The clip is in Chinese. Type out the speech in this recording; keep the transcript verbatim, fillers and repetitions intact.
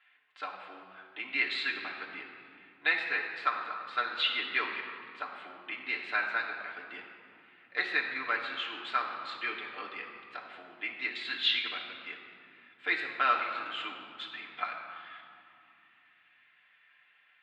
涨幅 零点四 个百分点。Nasdaq 上涨 三十七点六 点，涨幅 零点三三 个百分点。S and P 五百 指数上涨 十六点二 点，涨幅 零点四七 个百分点。费城半导体指数是平盘。